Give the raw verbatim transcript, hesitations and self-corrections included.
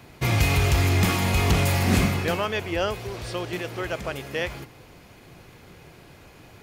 Meu nome é Bianco, sou o diretor da Panitec.